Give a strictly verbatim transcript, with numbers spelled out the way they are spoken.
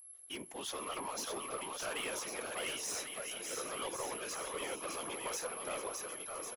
Impuso normas autoritarias en el país, pero no logró un desarrollo económico acertado.